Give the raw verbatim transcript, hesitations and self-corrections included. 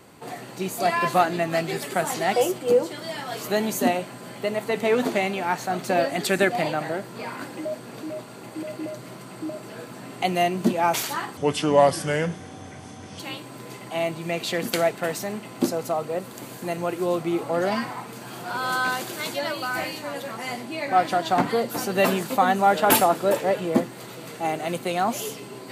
deselect the button and then just press next. Thank you. So then you say, then if they pay with PIN, you ask them to enter their PIN number. And then you ask, what's your last name? Chang. And you make sure it's the right person, so it's all good. And then what you will be ordering? Uh, can I get a large hot chocolate? Large hot chocolate. So then you find large hot chocolate right here. And anything else?